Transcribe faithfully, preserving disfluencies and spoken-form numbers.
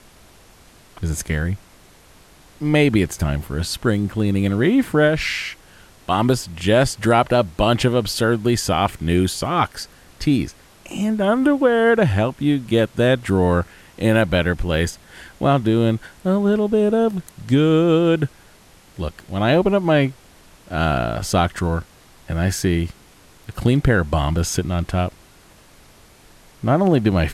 Is it scary? Maybe it's time for a spring cleaning and refresh. Bombas just dropped a bunch of absurdly soft new socks, tees, and underwear to help you get that drawer in a better place while doing a little bit of good. Look, when I open up my uh, sock drawer and I see a clean pair of Bombas sitting on top, not only do my